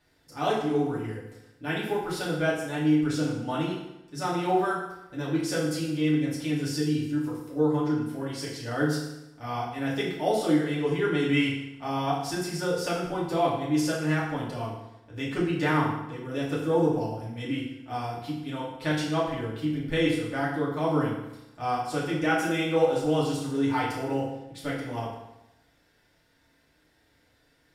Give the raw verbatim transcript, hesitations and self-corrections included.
I like the over here. ninety-four percent of bets, ninety-eight percent of money is on the over. In that Week seventeen game against Kansas City, he threw for four hundred forty-six yards. Uh, and I think also your angle here may be, uh, since he's a seven-point dog, maybe a seven-and-a-half-point dog, they could be down. They where they have to throw the ball and maybe uh, keep you know catching up here, or keeping pace, or backdoor covering. Uh, so I think that's an angle, as well as just a really high total, expecting a lot of